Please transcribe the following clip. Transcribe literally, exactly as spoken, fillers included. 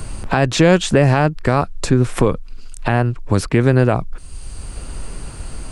I judged they had got to the foot, and was giving it up.